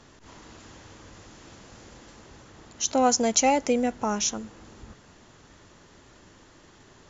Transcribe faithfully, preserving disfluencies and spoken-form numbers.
что означает имя паша